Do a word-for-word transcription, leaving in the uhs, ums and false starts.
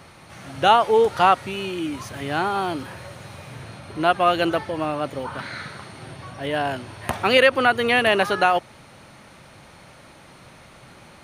Dao Capiz. Ayan. Napakaganda po mga katropa. Ayan. Ang area po natin ngayon ay nasa Dao